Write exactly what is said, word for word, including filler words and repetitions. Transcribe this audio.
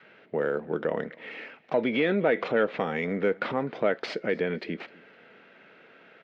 where we're going. I'll begin by clarifying the complex identity.